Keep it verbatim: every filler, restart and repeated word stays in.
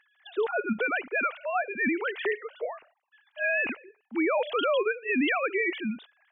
still hasn't been identified in any way, shape, or form. And we also know that in the allegations,